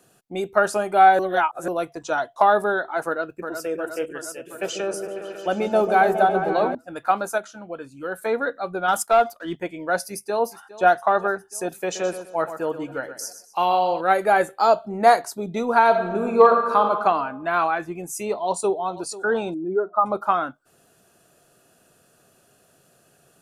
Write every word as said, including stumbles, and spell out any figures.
Me personally, guys, I like the Jack Carver. I've heard other people say their favorite is Sid Vicious. Let me know, guys, down below in the comment section, what is your favorite of the mascots? Are you picking Rusty Stills, Jack Carver, Sid Vicious, or Phil D. Grace? All right, guys, up next, we do have New York Comic Con. Now, as you can see also on the screen, New York Comic Con.